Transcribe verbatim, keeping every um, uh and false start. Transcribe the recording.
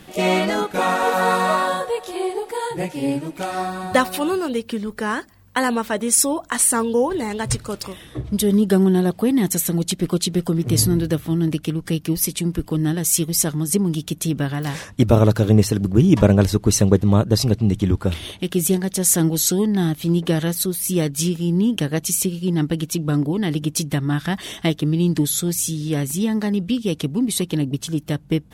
Keluka, de Keluka. Da fono non de Keluka, ala mafadiso asango na yanga tikotro. Njoni gangona la kwena atasango chipeko chipeko mitesondo da fono de Keluka ike use chumpeko na la Cyrus Armanzi mungi kiti ibarala. Ibarala karine selbugwe ibarangala soko sangwa da singatin de Keluka. Ekizianga cha sango so na fini garaso si adirini garati siriri na mbagiti bango na legiti damara aike milindo so si azianga ni bigi ake bumbi so ke na gbeti leta pep